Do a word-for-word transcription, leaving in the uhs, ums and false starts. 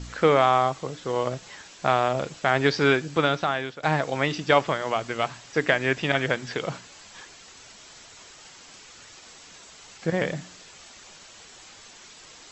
课啊，或者说呃，反正就是不能上来就说，哎，我们一起交朋友吧，对吧？这感觉听上去很扯。对。